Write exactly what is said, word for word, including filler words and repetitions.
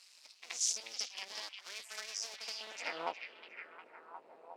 Seems to end up rephrasing things.